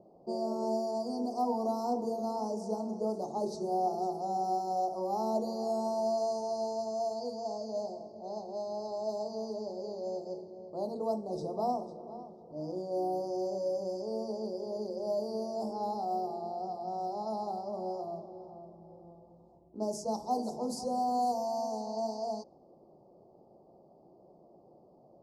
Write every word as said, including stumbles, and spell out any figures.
أورى بها زمد الحشاء وين الونة شباب مسح الحسين